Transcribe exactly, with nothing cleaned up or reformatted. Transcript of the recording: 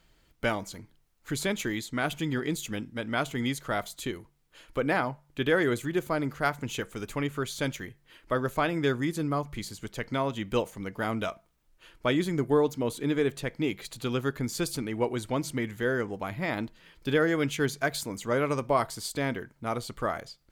Balancing. For centuries, mastering your instrument meant mastering these crafts too. But now, D'Addario is redefining craftsmanship for the twenty-first century by refining their reeds and mouthpieces with technology built from the ground up. By using the world's most innovative techniques to deliver consistently what was once made variable by hand, D'Addario ensures excellence right out of the box as standard, not a surprise.